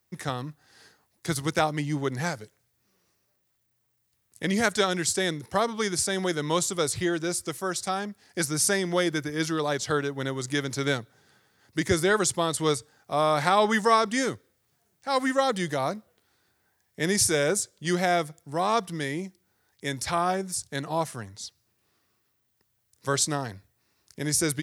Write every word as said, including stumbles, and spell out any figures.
income, because without me, you wouldn't have it. And you have to understand, probably the same way that most of us hear this the first time is the same way that the Israelites heard it when it was given to them. Because their response was, uh, how have we robbed you? How have we robbed you, God? And he says, you have robbed me in tithes and offerings. Verse nine. And he says,